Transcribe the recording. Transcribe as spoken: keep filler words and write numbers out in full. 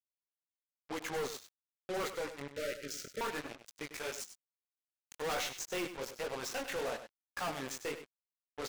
which was more something that he supported because the Russian state was heavily centralized, communist state was